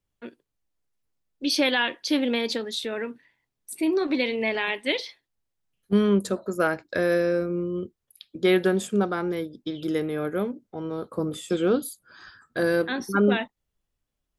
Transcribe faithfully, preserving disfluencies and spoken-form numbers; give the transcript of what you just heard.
Bir şeyler çevirmeye çalışıyorum. Senin hobilerin nelerdir? Hmm, çok güzel. Ee, geri dönüşümle ben de il- ilgileniyorum. Onu konuşuruz. Ee, Ha, ben süper.